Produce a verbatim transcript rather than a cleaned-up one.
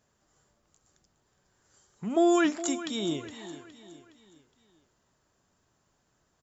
мультики